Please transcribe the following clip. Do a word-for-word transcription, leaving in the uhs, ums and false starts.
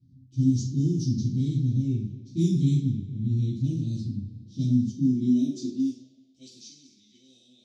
Thomas Olsen tilbage på holdet, stenbænken, og vi havde Konradsen, som skulle leve op til de præstationer, de gjorde over